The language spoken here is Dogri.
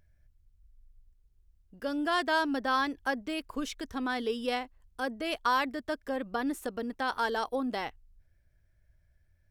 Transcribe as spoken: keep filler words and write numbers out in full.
गंगा दा मदान अद्धे खुश्क थमां लेइयै अद्धे आर्द तक्कर बन्न सबन्नता आह्‌ला होंदा ऐ।